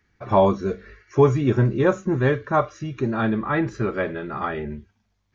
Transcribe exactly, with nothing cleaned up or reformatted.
Pause fuhr sie ihren ersten Weltcupsieg in einem Einzelrennen ein.